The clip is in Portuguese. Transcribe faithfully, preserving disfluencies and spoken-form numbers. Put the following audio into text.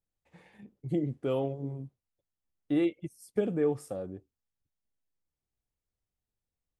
Então, e isso se perdeu, sabe?